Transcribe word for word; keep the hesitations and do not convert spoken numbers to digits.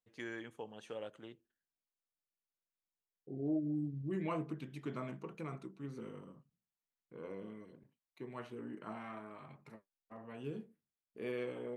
une formation à la clé? Oui, moi, je peux te dire que dans n'importe quelle entreprise euh, euh, que moi j'ai eu à tra- travailler,